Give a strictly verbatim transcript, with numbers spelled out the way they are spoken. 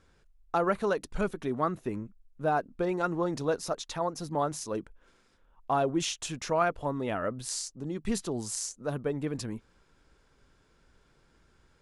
I recollect perfectly one thing, that, being unwilling to let such talents as mine sleep, I wished to try upon the Arabs the new pistols that had been given to me.